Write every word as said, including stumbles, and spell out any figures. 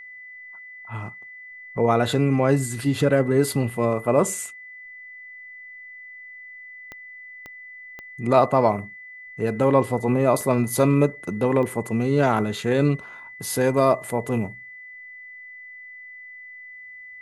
ها. هو علشان المعز فيه شارع باسمه فخلاص. لا طبعا. هي الدولة الفاطمية أصلا اتسمت الدولة الفاطمية علشان السيدة فاطمة.